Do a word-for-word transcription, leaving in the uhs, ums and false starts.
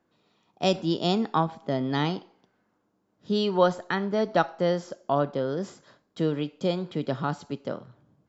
at the end of the night he was under doctor's orders to return to the hospital